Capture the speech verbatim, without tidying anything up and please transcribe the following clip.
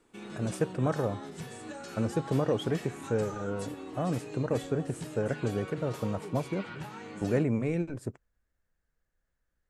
انا سبت مره انا سبت مره اسرتي في اه انا سبت مره اسرتي في رحله زي كده، كنا في مصيف وجالي ميل، سبت